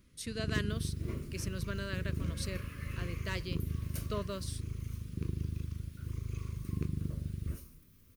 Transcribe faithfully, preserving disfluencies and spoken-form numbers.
ciudadanos que se nos van a dar a conocer a detalle todos